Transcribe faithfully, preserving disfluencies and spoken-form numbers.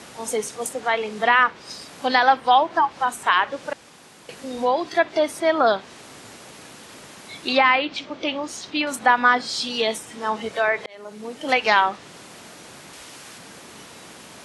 Não sei se você vai lembrar, quando ela volta ao passado pra com outra tecelã. E aí, tipo, tem os fios da magia, assim, ao redor dela. Muito legal.